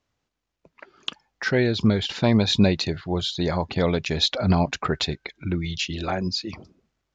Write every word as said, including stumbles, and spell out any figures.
Trea's most famous native was the archaeologist and art critic Luigi Lanzi.